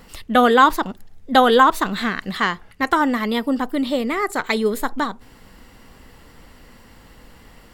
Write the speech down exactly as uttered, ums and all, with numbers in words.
โดนรอบโดนรอบสังหารค่ะณตอนนั้นเนี่ยคุณพักกึนเฮน่าจะอายุสักแบบ